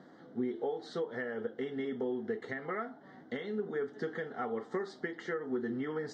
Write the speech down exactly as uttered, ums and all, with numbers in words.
We also have enabled the camera, and we have taken our first picture with the newly